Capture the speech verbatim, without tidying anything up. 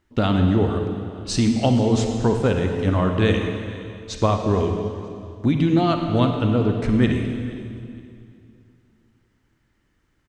down in Europe seem almost prophetic in our day. Spock wrote, "We do not want another committee